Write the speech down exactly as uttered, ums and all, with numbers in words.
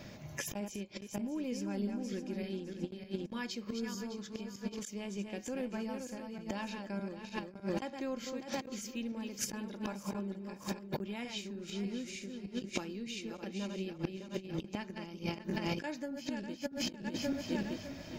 Кстати, Мулей звали мужа героини, мачеху из Золушки, по связи которой боялся даже король, опершую из фильма Александра Пархоменко, курящую, жующую и поющую одновременно, и так далее. В каждом фильме.